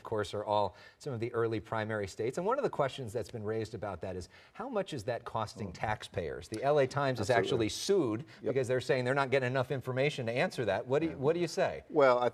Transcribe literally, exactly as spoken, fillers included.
of course, are all some of the early primary states. And one of the questions that's been raised about that is, how much is that costing oh. taxpayers? The L A Times Absolutely. has actually sued yep. because they're saying they're not getting enough information to answer that. What do you, what do you say? Well, I